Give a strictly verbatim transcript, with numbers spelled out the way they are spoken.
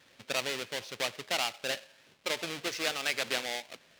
intravede forse qualche carattere, però comunque sia non è che abbiamo